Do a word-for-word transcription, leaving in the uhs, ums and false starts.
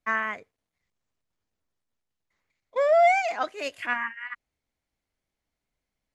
ได้โอเคค่ะ